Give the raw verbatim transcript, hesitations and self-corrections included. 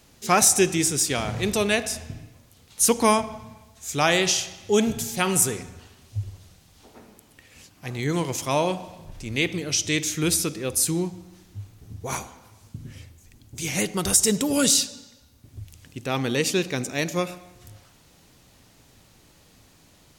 fasste dieses Jahr Internet, Zucker, Fleisch und Fernsehen. Eine jüngere Frau, die neben ihr steht, flüstert ihr zu: Wow, wie hält man das denn durch? Die Dame lächelt, ganz einfach.